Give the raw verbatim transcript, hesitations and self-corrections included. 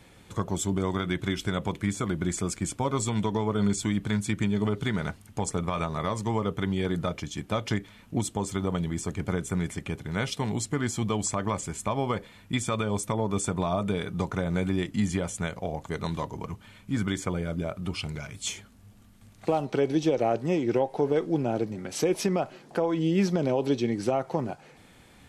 Kako su Beograd i Priština potpisali briselski sporazum, dogovoreni su i principi njegove primjene. Posle dva dana razgovora, premijeri Dačić i Tači, uz posredovanje visoke predstavnice Catherine Ashton, uspjeli su da usaglase stavove i sada je ostalo da se vlade do kraja nedelje izjasne o okvirnom dogovoru. Iz Brisela javlja Dušan Gajić. Plan predviđa radnje i rokove u narednim mesecima, kao i izmene određenih zakona.